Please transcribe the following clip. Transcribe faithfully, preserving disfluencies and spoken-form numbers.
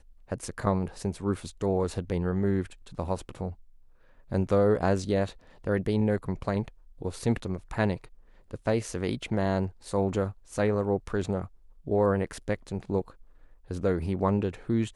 had succumbed since Rufus Dawes had been removed to the hospital, and though as yet there had been no complaint or symptom of panic, the face of each man, soldier, sailor, or prisoner wore an expectant look, as though he wondered whose